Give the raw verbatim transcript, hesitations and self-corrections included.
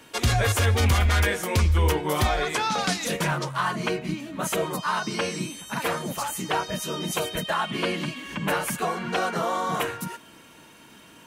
Essere umana ne sono tu guai. Cercano alibi, ma sono abili a camuffarsi da persone insospettabili. Nascondono